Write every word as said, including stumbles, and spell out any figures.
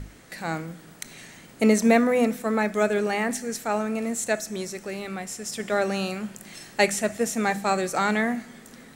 come. In his memory and for my brother Lance, who is following in his steps musically, and my sister Darlene, I accept this in my Father's honor,